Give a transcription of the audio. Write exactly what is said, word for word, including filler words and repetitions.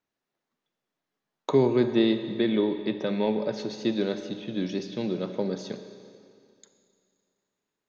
Korede Bello est un membre associé de l'Institut de gestion de l'information.